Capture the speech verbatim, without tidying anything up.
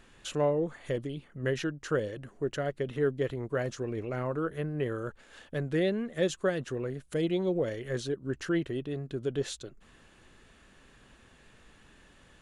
Slow, heavy, measured tread, which I could hear getting gradually louder and nearer, and then as gradually fading away as it retreated into the distance.